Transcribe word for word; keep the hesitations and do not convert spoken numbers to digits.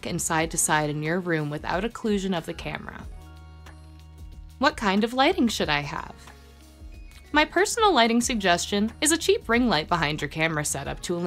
and side to side in your room without occlusion of the camera. What kind of lighting should I have? My personal lighting suggestion is a cheap ring light behind your camera setup to